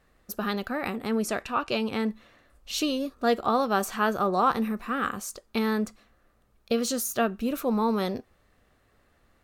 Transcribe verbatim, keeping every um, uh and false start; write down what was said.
behind the curtain and we start talking, and she, like all of us, has a lot in her past. And it was just a beautiful moment.